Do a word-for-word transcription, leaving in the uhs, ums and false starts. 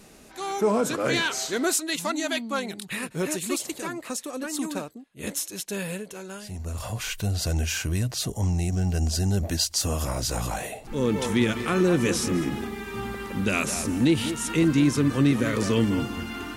Für heute reicht's. Wir müssen dich von hier wegbringen. Hört sich lustig an. Hast du alle Zutaten? Jetzt ist der Held allein. Sie berauschte seine schwer zu umnebelnden Sinne bis zur Raserei. Und wir alle wissen, dass nichts in diesem Universum